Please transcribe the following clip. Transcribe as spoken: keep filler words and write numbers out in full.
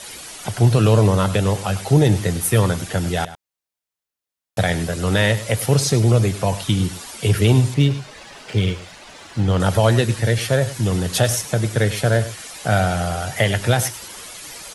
appunto loro non abbiano alcuna intenzione di cambiare il trend. Non è, è forse uno dei pochi eventi che non ha voglia di crescere, non necessita di crescere, uh, è la classica